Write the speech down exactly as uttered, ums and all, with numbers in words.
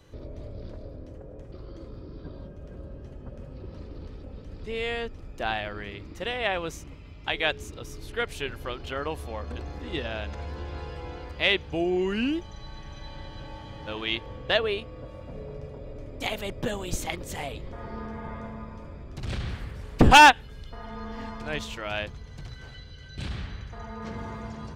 Dear Diary, today I was, I got a subscription from Journal Form at the end. Hey boy! Bowie. Bowie! David Bowie Sensei! Ha! Nice try.